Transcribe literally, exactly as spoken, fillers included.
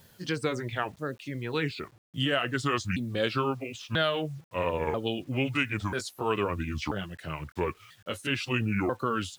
It just doesn't count for accumulation. Yeah, I guess it has to be measurable snow. Uh, we'll, we'll dig into this further on the Instagram account, but officially New Yorkers